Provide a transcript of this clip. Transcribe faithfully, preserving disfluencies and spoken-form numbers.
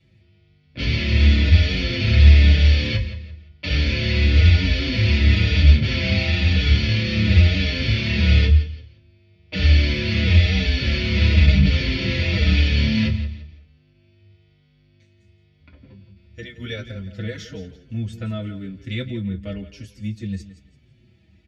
Регулятором Threshold мы устанавливаем требуемый порог чувствительности.